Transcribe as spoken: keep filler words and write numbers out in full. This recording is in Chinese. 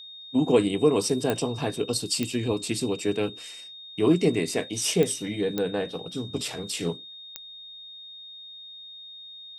如果你问我现在状态，就二十七岁后，其实我觉得有一点点像一切随缘的那种，就不强求。